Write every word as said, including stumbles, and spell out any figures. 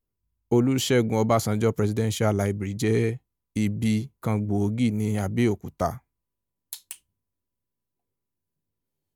Olúṣẹ́gun Ọbásanjọ́ Presidential Library jẹ́ ibi kan gbòógì ní Abẹ́òkúta.